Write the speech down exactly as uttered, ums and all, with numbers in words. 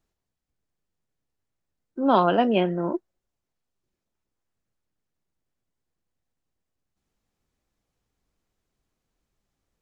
No, la mía no.